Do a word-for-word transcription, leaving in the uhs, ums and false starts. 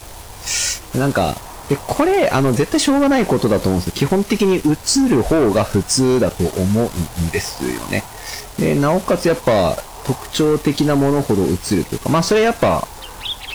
なんか、で、これ、あの、絶対しょうがないことだと思うんですよ。基本的に映る方が普通だと思うんですよね。で、なおかつやっぱ、特徴的なものほど映るというか、まあ、それやっぱ、